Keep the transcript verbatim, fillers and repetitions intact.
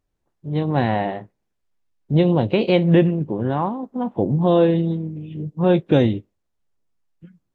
nhưng mà nhưng mà cái ending của nó nó cũng hơi hơi kỳ.